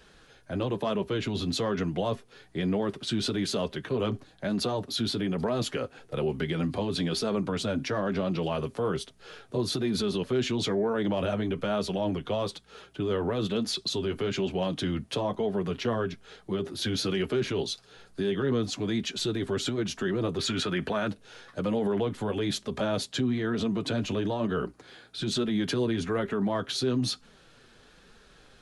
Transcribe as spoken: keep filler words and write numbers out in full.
and notified officials in Sergeant Bluff in North Sioux City, South Dakota, and South Sioux City, Nebraska, that it would begin imposing a seven percent charge on July the first. Those cities, as officials, are worrying about having to pass along the cost to their residents, so the officials want to talk over the charge with Sioux City officials. The agreements with each city for sewage treatment at the Sioux City plant have been overlooked for at least the past two years and potentially longer. Sioux City Utilities Director Mark Sims